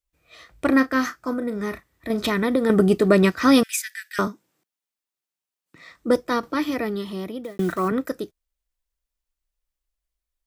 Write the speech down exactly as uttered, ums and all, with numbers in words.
Pernahkah kau mendengar rencana dengan begitu banyak hal yang bisa gagal? Betapa herannya Harry dan Ron ketika